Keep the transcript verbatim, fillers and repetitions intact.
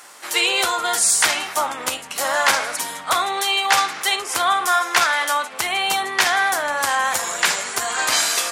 Feel the same for me, cause only one thing's on my mind all day and night.